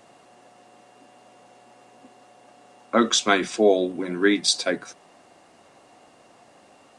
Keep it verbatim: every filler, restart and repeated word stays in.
Oaks may fall when reeds take